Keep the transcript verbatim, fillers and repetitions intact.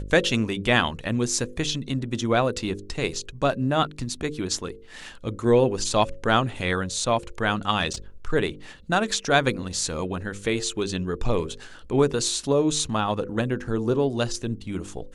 fetchingly gowned and with sufficient individuality of taste, but not conspicuously. A girl with soft brown hair and soft brown eyes, pretty, not extravagantly so when her face was in repose, but with a slow smile that rendered her little less than beautiful.